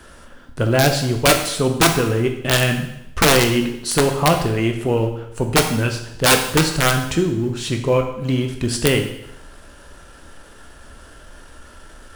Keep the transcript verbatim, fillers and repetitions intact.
The Lassie wept so bitterly and prayed so heartily for forgiveness that this time too she got leave to stay.